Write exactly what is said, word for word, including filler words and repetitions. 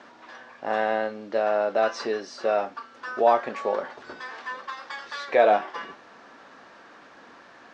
and uh, that's his uh, wah controller. Just got a